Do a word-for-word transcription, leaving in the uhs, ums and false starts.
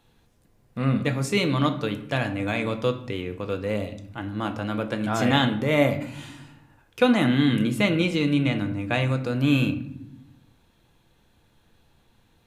うん、で欲しいものといったら願い事っていうことで、あのまあ七夕にちなんで、はい、去年にせんにじゅうにねんの願い事に